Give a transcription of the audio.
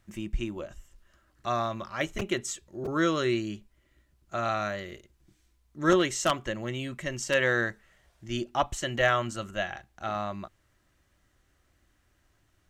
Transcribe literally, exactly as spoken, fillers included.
V P with. Um, I think it's really, uh, really something when you consider the ups and downs of that. Um,